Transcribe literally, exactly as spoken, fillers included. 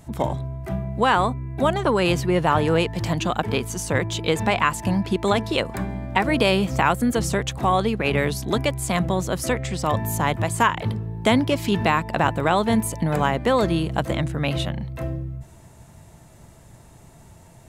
Well, one of the ways we evaluate potential updates to search is by asking people like you. Every day, thousands of search quality raters look at samples of search results side by side, then give feedback about the relevance and reliability of the information.